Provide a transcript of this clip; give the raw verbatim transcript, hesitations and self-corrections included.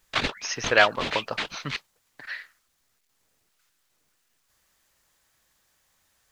Sí, será un buen punto.